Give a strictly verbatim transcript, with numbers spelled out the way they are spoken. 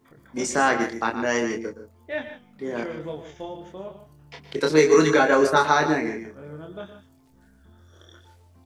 bisa gitu, pandai gitu. Yeah, dia. Kita sebagai guru juga ada usahanya gitu.